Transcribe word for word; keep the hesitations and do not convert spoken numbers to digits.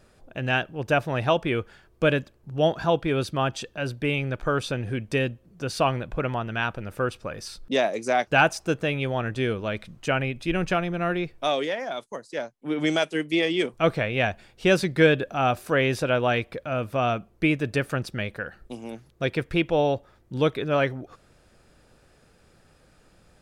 and that will definitely help you, but it won't help you as much as being the person who did the song that put him on the map in the first place. Yeah, exactly. That's the thing you want to do. Like Johnny, do you know Johnny Minardi? Oh yeah, yeah, of course, yeah. We, we met through via you. Okay, yeah. He has a good uh, phrase that I like of uh, be the difference maker. Mm-hmm. Like if people look, they're like,